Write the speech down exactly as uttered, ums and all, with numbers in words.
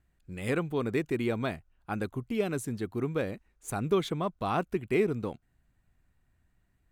நேரம் போனதே தெரியாம அந்த குட்டி யானை செஞ்ச குறும்ப சந்தோஷமா பார்த்துக்கிட்டே இருந்தோம்.